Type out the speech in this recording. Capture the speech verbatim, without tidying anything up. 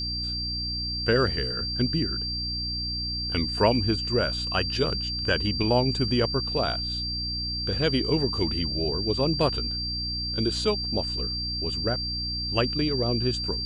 fair hair and beard, and from his dress I judged that he belonged to the upper class. The heavy overcoat he wore was unbuttoned, and the silk muffler was wrapped lightly around his throat.